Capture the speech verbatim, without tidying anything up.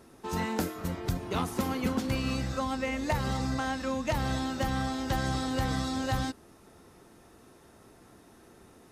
Yo soy un hijo de la madrugada.